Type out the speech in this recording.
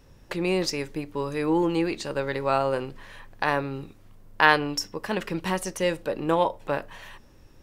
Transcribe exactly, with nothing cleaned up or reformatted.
community of people who all knew each other really well and um, and were kind of competitive but not, but